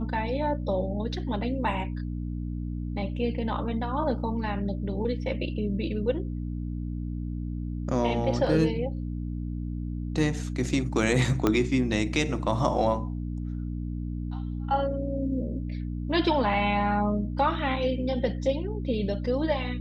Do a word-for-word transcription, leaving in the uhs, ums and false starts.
cái tổ chức mà đánh bạc này kia cái nọ bên đó rồi không làm được đủ thì sẽ bị bị quýnh. Em thấy sợ thế, ghê á. Thế cái phim của của cái phim đấy kết nó có hậu không? Ờ, nói chung là có hai nhân vật chính thì được cứu ra.